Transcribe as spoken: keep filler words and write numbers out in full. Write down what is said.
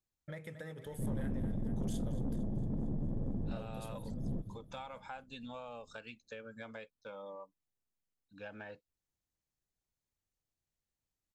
اماكن تانية بتوفر يعني الكورس دوت او آه التصميم ده. كنت أعرف حد إن هو خريج تقريبا جامعة آه جامعة